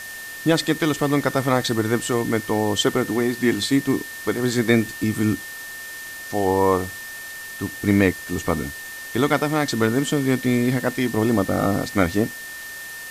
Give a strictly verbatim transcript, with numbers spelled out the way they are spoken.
Μιας και τέλος πάντων κατάφερα να ξεμπερδέψω με το Separate Ways ντι ελ σι του Resident Evil φορ του remake τέλος πάντων. Και λέω κατάφερα να ξεμπερδέψω διότι είχα κάτι προβλήματα στην αρχή